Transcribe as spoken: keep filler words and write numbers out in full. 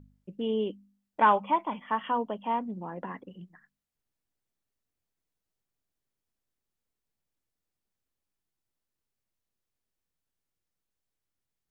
ที่เราแค่จ่ายค่าเข้าไปแค่หนึ่งร้อยบาทเองนะ